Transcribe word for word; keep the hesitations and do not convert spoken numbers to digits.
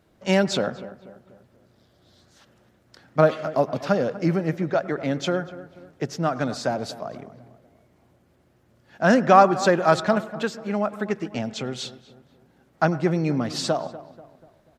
answer. But I, I'll, I'll tell you, even if you got your answer, it's not going to satisfy you. I think God would say to us, kind of just, you know what, forget the answers. I'm giving you myself.